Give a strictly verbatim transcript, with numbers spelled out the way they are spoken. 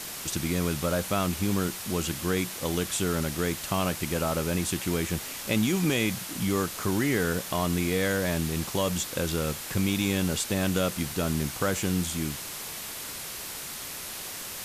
to begin with, but I found humor was a great elixir and a great tonic to get out of any situation. And you've made your career on the air and in clubs as a comedian, a stand-up. You've done impressions. You've